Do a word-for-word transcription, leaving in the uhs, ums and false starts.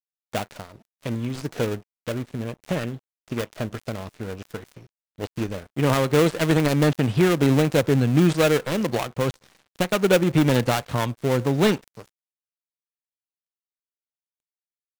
dot com and use the code W P Minute ten to get ten percent off your registration. We'll see you there. You know how it goes. Everything I mentioned here will be linked up in the newsletter and the blog post. Check out the W P minute dot com for the link.